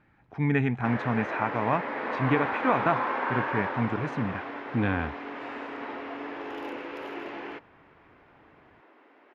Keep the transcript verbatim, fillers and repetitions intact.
국민의힘 당 차원의 사과와 징계가 필요하다 이렇게 강조를 했습니다. 네.